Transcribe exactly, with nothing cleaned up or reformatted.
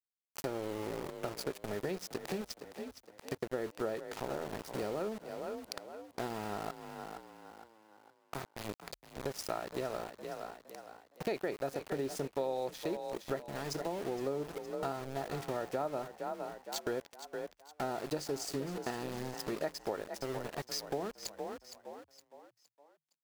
So I'll switch my race to pink, pick a very bright color, like yellow. Uh, this side, yellow. Okay, great. That's a pretty simple shape. It's recognizable. We'll load um, that into our Java script uh, just as soon as we export it. So we're going to export.